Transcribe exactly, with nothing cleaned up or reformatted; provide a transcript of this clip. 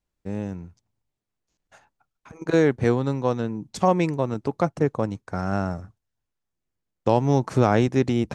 음, 한글 배우는 거는 처음인 거는 똑같을 거니까 너무 그 아이들이